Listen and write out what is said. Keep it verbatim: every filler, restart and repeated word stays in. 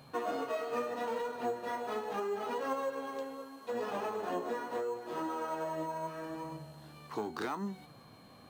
Programm